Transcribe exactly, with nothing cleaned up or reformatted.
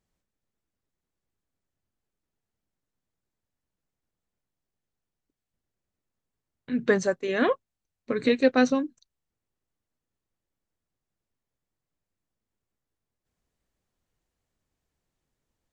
Pensativa. ¿Por qué? ¿Qué pasó?